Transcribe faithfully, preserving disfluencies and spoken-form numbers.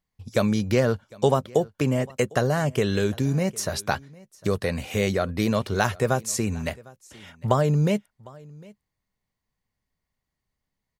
ja Miguel ovat oppineet, että lääke löytyy metsästä, joten he ja dinot lähtevät sinne. Vain met